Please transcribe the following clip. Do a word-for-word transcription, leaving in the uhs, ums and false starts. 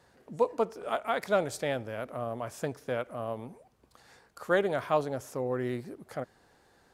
But, but I, I can understand that. Um, I think that um, creating a housing authority kind of